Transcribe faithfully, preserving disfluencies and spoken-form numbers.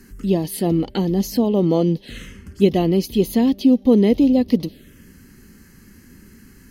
Ja sam Ana Solomon. jedanaest je sati u ponedjeljak